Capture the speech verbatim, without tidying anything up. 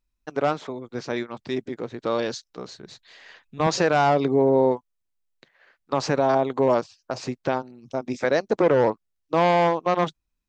tendrán sus desayunos típicos y todo eso. Entonces, no será algo, no será algo as- así tan, tan diferente, pero no, no nos